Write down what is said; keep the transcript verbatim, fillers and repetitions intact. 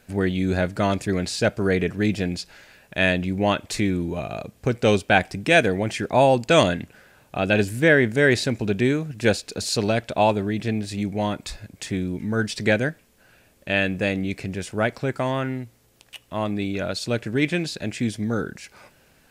where you have gone through and separated regions and you want to uh, put those back together, once you're all done, uh, that is very, very simple to do. Just select all the regions you want to merge together, and then you can just right-click on, on the uh, selected regions and choose Merge.